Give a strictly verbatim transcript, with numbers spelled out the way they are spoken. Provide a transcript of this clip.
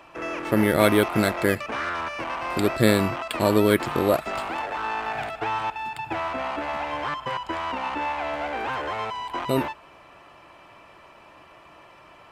from your audio connector to the pin all the way to the left. Don't